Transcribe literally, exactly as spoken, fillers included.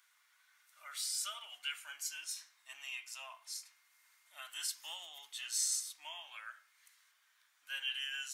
are subtle differences in the exhaust. Uh, this bulge is smaller than it is